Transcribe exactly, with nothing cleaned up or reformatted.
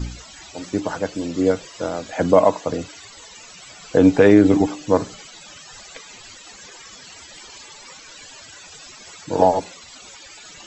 تنطيط وحاجات من ديت بحبها اكتر يعني. انت ايه ظروفك برضه؟ رعب.